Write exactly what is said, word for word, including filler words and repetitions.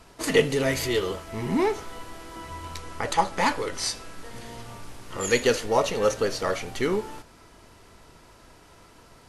confident did I feel? Hmm? I talked backwards. I want to thank you guys for watching Let's Play Star Ocean two.